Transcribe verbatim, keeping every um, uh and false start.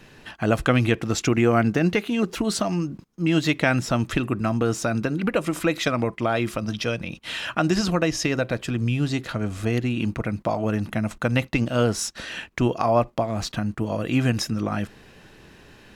I love coming here to the studio and then taking you through some music and some feel-good numbers and then a little bit of reflection about life and the journey. And this is what I say, that actually music have a very important power in kind of connecting us to our past and to our events in the life.